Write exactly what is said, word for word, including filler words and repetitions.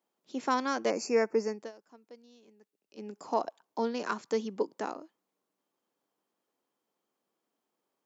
He found out that she represented a company in the, in court only after he booked out.